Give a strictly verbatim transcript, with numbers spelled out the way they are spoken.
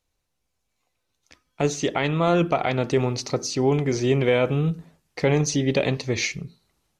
Als sie einmal bei einer Demonstration gesehen werden, können sie wieder entwischen.